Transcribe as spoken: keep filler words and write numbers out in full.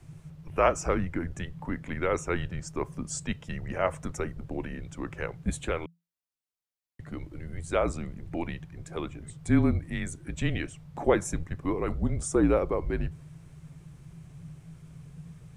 That's how you go deep quickly. That's how you do stuff that's sticky. We have to take the body into account. This channel is an Uzazu embodied intelligence. Dylan is a genius, quite simply put, and I wouldn't say that about many